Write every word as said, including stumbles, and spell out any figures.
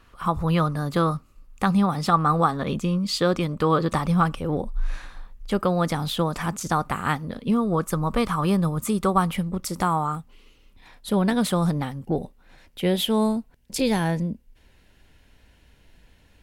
好朋友呢就当天晚上忙晚了，已经十二点多了，就打电话给我，就跟我讲说他知道答案了，因为我怎么被讨厌的我自己都完全不知道啊。所以我那个时候很难过，觉得说既然